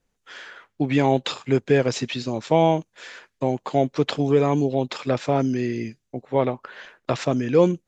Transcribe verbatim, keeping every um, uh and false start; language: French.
ou bien entre le père et ses petits-enfants. Donc, on peut trouver l'amour entre la femme et, donc voilà, la femme et l'homme.